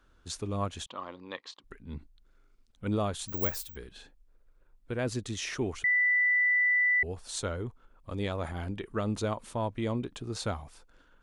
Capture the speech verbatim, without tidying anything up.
is the largest island next to Britain and lies to the west of it, but as it is shorter north, so, on the other hand, it runs out far beyond it to the south,